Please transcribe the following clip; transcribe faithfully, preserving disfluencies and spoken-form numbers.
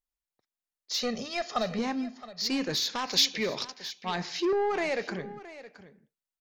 Tsjin ien fan de beammen siet in swarte spjocht mei in fjoerreade krún.